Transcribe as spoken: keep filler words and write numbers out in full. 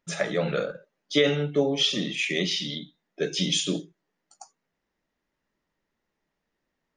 采用了监督式学习的技术。